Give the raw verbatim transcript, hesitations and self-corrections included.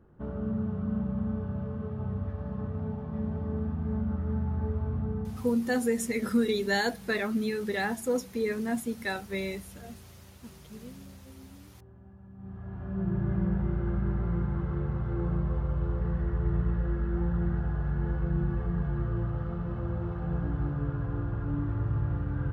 Juntas de seguridad para unir brazos, piernas y cabezas. Okay.